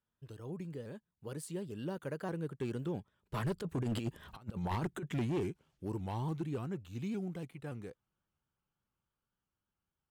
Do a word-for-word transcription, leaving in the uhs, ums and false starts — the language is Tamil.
இந்த ரவுடிங்க வரிசையா எல்லா கடைக்காரங்க கிட்ட இருந்தும் பணத்தை புடுங்கி அந்த மார்க்கெட்லயே ஒரு மாதிரியான கிலிய உண்டாக்கிட்டாங்க.